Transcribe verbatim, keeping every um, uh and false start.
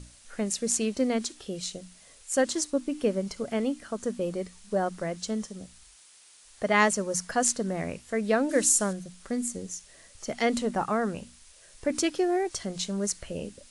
Prince received an education such as would be given to any cultivated, well-bred gentleman. But as it was customary for younger sons of princes to enter the army, particular attention was paid